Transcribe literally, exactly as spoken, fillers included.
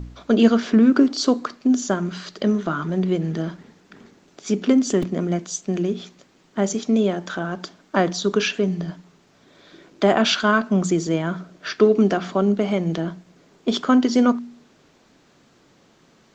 und ihre Flügel zuckten sanft im warmen Winde. Sie blinzelten im letzten Licht, als ich näher trat, allzu geschwinde. Da erschraken sie sehr, stoben davon behende. Ich konnte sie nur